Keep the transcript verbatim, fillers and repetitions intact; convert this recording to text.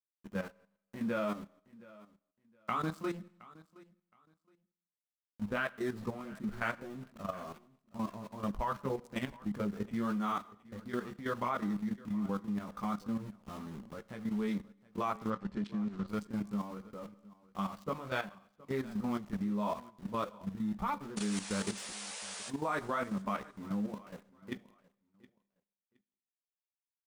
that. And, uh, and, uh, and uh, honestly, honestly, honestly, that is going to happen uh, on, on a partial stance, because if you're not, if you're if your body is used to you working out constantly, um, like heavyweight, lots of repetitions, resistance, and all this stuff, uh, some of that is going to be lost. But the positive is that it's like riding a bike. You know, if